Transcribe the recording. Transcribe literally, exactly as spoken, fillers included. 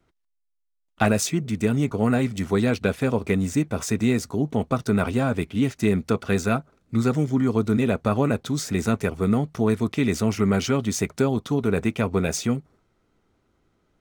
À la suite du dernier grand live du voyage d'affaires organisé par C D S Group en partenariat avec l'I F T M Top Reza, nous avons voulu redonner la parole à tous les intervenants pour évoquer les enjeux majeurs du secteur autour de la décarbonation.